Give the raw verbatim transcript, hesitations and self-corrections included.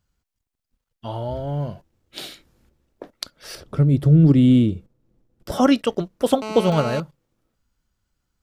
어. 그럼 이 동물이 털이 조금 뽀송뽀송하나요?